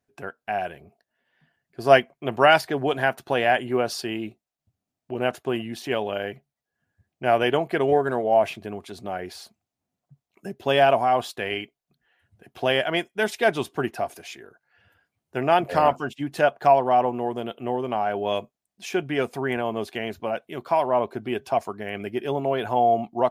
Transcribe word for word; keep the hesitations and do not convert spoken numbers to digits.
they're adding. Because, like, Nebraska wouldn't have to play at U S C, wouldn't have to play U C L A. Now, they don't get Oregon or Washington, which is nice. They play at Ohio State. They play – I mean, their schedule is pretty tough this year. They're non-conference, yeah. U T E P, Colorado, Northern Northern Iowa. Should be a three and oh in those games, but, you know, Colorado could be a tougher game. They get Illinois at home,